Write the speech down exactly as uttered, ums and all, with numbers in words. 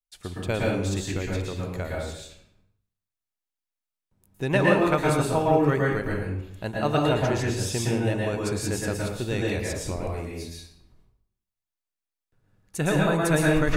from terminals situated on the coast. The network covers the whole of Great Britain and other countries with similar networks and setups for their gas supply needs. To help maintain pressure